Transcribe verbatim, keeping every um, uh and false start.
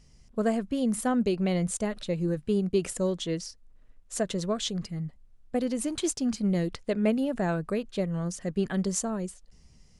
Well, there have been some big men in stature who have been big soldiers, such as Washington, but it is interesting to note that many of our great generals have been undersized.